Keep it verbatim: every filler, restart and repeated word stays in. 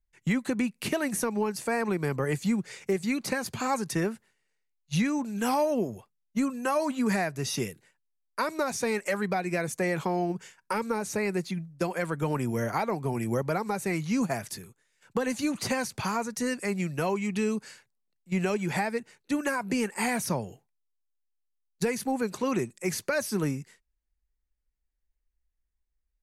You could be killing someone's family member. If you if you test positive, you know, you know you have the shit. I'm not saying everybody got to stay at home. I'm not saying that you don't ever go anywhere. I don't go anywhere, but I'm not saying you have to. But if you test positive and you know you do, you know you have it, do not be an asshole. J Smooth included, especially